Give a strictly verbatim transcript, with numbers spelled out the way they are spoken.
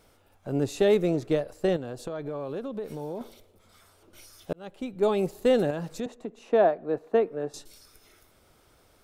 and the shavings get thinner, so I go a little bit more, and I keep going thinner just to check the thickness